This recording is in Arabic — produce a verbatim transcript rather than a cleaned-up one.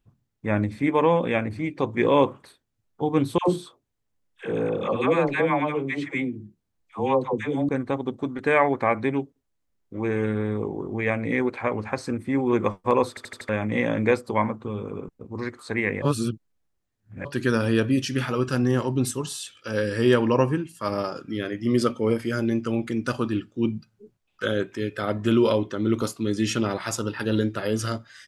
يعني في برا يعني في تطبيقات اوبن سورس، اغلبها هتلاقيها معموله بال بي اتش بي. هو تطبيق ممكن تاخد الكود بتاعه وتعدله و... ويعني ايه وتح... وتحسن فيه ويبقى خلاص، يعني ايه انجزت وعملت بروجكت سريع يعني. بالظبط كده. هي بي اتش بي حلاوتها ان هي اوبن سورس، هي ولارافيل. ف يعني دي ميزه قويه فيها، ان انت ممكن تاخد الكود، آه، ت- تعدله او تعمله كاستمايزيشن على حسب الحاجه اللي انت عايزها.